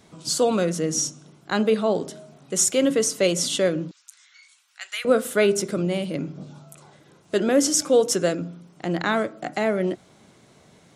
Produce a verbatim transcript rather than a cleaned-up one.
saw Moses, and behold, the skin of his face shone, and they were afraid to come near him. But Moses called to them, and Aaron